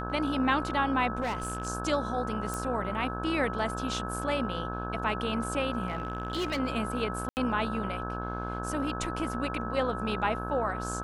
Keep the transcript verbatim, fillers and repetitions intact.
Then he mounted on my breast, still holding the sword, and I feared lest he should slay me if I gainsayed him, even as he had slain my eunuch. So he took his wicked will of me by force.